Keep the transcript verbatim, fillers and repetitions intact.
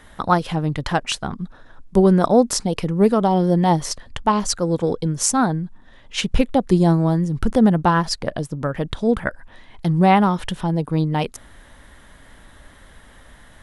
not like having to touch them. But when the old snake had wriggled out of the nest to bask a little in the sun, she picked up the young ones and put them in a basket as the bird had told her, and ran off to find the Green Knight.